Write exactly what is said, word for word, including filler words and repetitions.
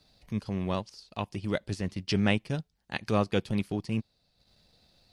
Commonwealths after he represented Jamaica at Glasgow twenty fourteen.